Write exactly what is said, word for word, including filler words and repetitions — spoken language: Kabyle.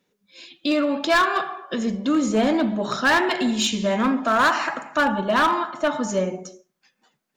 Iruka d dduzan n uxxam yecban ameṭreḥ, ṭṭabla taxuzant.